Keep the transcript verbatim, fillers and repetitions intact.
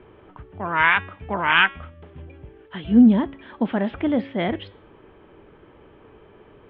Crac, crac. Allunya't o faràs que les serps